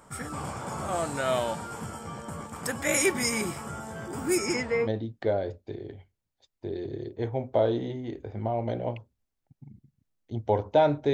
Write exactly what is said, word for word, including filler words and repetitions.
Oh no. The baby. América, este, este, es un país más o menos importante.